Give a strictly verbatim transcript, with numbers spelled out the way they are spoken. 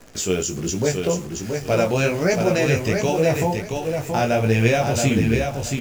Eso de su presupuesto, su presupuesto para poder reponer para poder este ecógrafo este a la brevedad posible.